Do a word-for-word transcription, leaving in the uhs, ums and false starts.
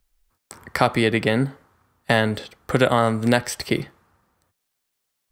copy it again, and put it on the next key.